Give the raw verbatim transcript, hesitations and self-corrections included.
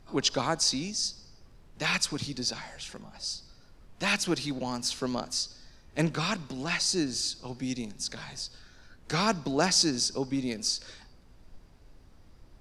which God sees, that's what he desires from us. That's what he wants from us. And God blesses obedience, guys. God blesses obedience.